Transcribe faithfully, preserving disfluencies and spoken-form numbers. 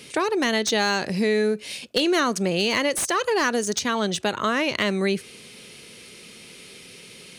Strata manager who emailed me, and it started out as a challenge, but I am re-